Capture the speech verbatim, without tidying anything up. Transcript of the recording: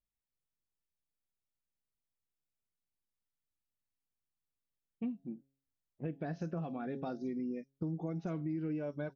हम्म। भाई पैसे तो हमारे पास भी नहीं है, तुम कौन सा अमीर हो या मैं